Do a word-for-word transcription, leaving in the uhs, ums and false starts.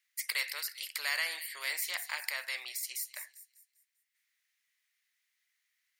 discretos y clara influencia academicista.